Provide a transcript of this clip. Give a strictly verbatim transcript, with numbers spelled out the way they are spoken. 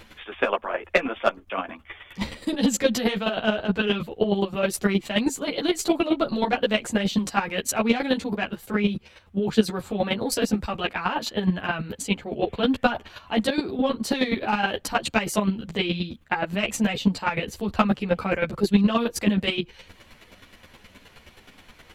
to celebrate, and the sun shining. It's good to have a, a bit of all of those three things. Let, let's talk a little bit more about the vaccination targets. Uh, we are going to talk about the Three Waters reform and also some public art in um, central Auckland, but I do want to uh, touch base on the uh, vaccination targets for Tamaki Makaurau, because we know it's going to be